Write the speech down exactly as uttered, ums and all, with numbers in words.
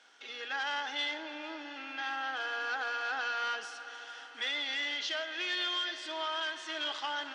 إله الناس من شر الوسواس الخناس